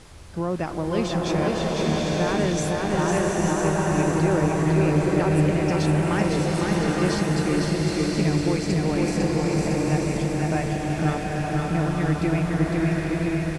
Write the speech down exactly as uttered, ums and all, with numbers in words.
grow that relationship, that is that is that is the way to do it. I mean, that's in addition to my vision, in addition to, you know, voice to voice and voice and that nature. But um, you know, when you're doing, you're doing, you're doing.